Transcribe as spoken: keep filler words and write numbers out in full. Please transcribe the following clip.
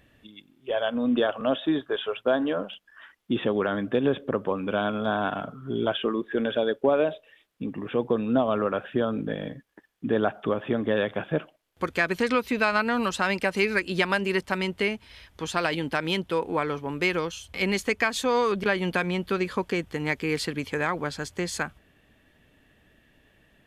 y, y harán un diagnóstico de esos daños y seguramente les propondrán la, las soluciones adecuadas, incluso con una valoración de, de la actuación que haya que hacer. Porque a veces los ciudadanos no saben qué hacer y llaman directamente pues al ayuntamiento o a los bomberos. En este caso, el ayuntamiento dijo que tenía que ir el servicio de aguas, Astesa.